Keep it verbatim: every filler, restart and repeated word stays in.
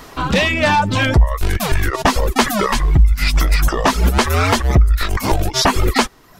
Day after.